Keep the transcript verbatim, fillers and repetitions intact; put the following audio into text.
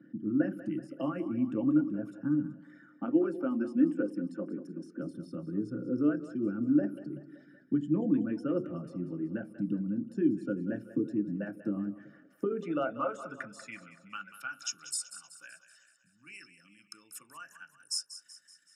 Lefties, that is dominant left hand. I've always found this an interesting topic to discuss with somebody, as, as I too am lefty, which normally makes other parts of your body lefty dominant too, so left-footed, left eye. Fuji, like most of the consumer manufacturers out there, really only build for right-handers.